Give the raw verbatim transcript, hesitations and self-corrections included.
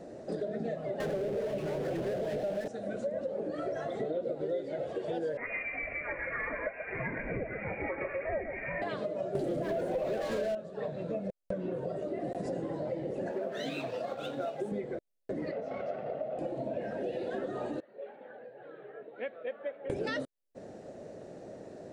Hep hep hep.